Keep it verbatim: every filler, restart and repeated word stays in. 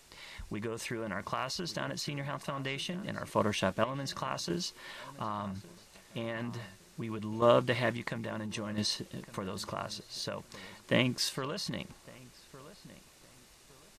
We go through in our classes down at Senior Health Foundation, in our Photoshop Elements classes, um, and we would love to have you come down and join us for those classes. So thanks for listening.